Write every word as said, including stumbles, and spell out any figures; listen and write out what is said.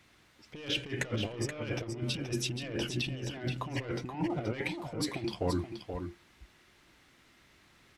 P H P Code Browser est un outil destiné à être utilisé conjointement avec CrossControl.